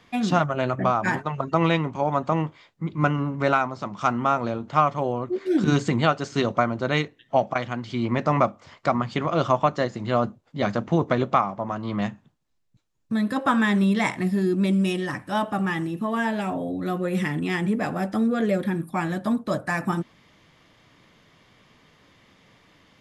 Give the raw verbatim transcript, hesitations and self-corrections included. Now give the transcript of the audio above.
เร่งใช่มันเลยลำบากมันต้องมันต้องเร่งเพราะว่ามันต้องมันเวลามันสำคัญมากเลยถ้าเราโทรอืมคือสิ่งที่เราจะสื่อออกไปมันจะได้ออกไปทันทีไม่ต้องแบบกลับมาคิดว่าเออเขาเข้าใจสิ่งที่เราอยากจะพูดไปหรือเปล่าประมาณนี้ไหมมันก็ประมาณนี้แหละนะคือเมนเมนหลักก็ประมาณนี้เพราะว่าเราเราบริหารงานที่แบบว่าต้องรวดเร็วทันควันแล้วต้องตรวจตาความ